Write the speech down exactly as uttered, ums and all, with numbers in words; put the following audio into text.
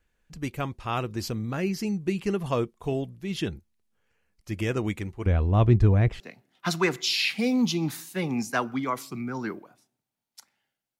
to become part of this amazing beacon of hope called Vision. Together we can put our love into action. Has a way of changing things that we are familiar with.